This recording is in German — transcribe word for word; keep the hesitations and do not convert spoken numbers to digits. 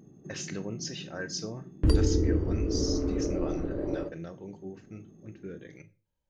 Es lohnt sich also, dass wir uns diesen Wandel in Erinnerung rufen und würdigen.